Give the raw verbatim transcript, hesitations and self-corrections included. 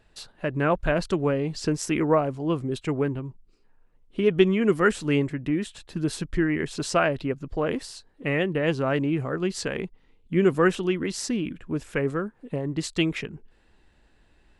had now passed away since the arrival of Mister Wyndham. He had been universally introduced to the superior society of the place, and, as I need hardly say, universally received with favor and distinction.